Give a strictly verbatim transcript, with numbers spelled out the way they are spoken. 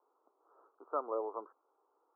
To some levels, I'm